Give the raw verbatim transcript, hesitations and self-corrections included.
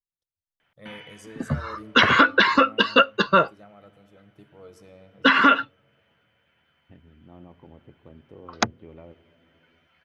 Eh, ese sabor interno no, no te llama la atención, tipo ese, ese café. No, no, como te cuento, eh, yo la verdad